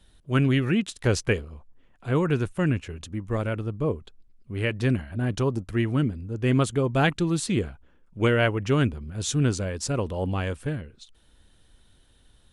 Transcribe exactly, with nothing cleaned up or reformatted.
When we reached Castello, I ordered the furniture to be brought out of the boat. We had dinner, and I told the three women that they must go back to Lucia, where I would join them as soon as I had settled all my affairs.